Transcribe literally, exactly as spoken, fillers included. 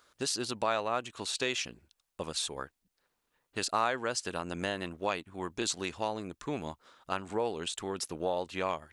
This is a biological station, of a sort. His eye rested on the men in white who were busily hauling the puma on rollers towards the walled yard.